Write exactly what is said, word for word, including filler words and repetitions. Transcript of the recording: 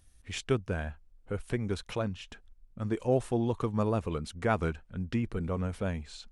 She stood there, her fingers clenched, and the awful look of malevolence gathered and deepened on her face.